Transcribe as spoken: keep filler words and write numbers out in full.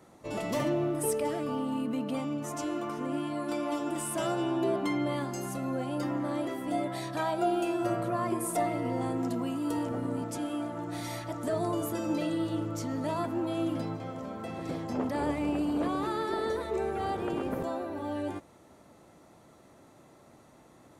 When the sky begins to clear and the sun it melts away my fear, I will cry a silent weary tear at those that need to love me, and I am ready for